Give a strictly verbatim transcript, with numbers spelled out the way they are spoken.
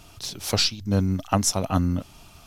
verschiedenen Anzahl an